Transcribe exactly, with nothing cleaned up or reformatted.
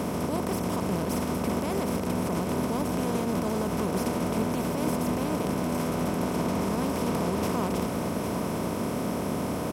Focus partners to benefit from a twelve billion dollars boost to defense spending. Nine people charged